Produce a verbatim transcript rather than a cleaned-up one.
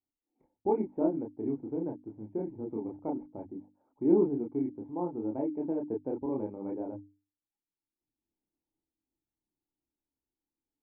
Politsei andmetel juhtus õnnetus New Jersey's asuvas Karlstadis, kui õhusõiduk üritas maanduda väikesele Teterboro lennuväljale.